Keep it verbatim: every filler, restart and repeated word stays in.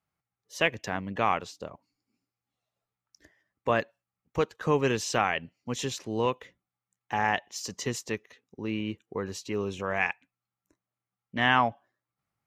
Second time, it got us, though. But put COVID aside. Let's just look at statistically where the Steelers are at. Now,